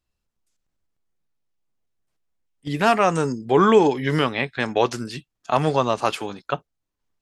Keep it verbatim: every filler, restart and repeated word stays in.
이 나라는 뭘로 유명해? 그냥 뭐든지? 아무거나 다 좋으니까?